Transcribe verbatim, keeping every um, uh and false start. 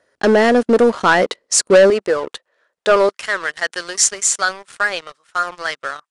A man of middle height, squarely built, Donald Cameron had the loosely slung frame of a farm labourer.